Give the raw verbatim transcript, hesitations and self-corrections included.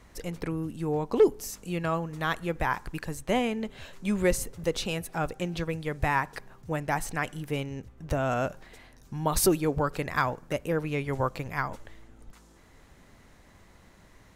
and through your glutes, you know, not your back, because then you risk the chance of injuring your back when that's not even the muscle you're working out, the area you're working out.